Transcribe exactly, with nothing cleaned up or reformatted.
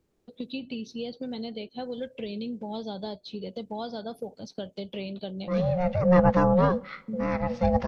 क्योंकि टीसीएस में मैंने देखा है वो लोग ट्रेनिंग बहुत ज्यादा अच्छी देते हैं, बहुत ज्यादा फोकस करते हैं ट्रेन करने में।